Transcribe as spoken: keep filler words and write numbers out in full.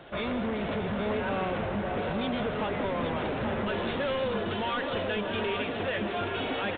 Angry to the point of we need to fight for our rights. Until March of nineteen eighty-six, I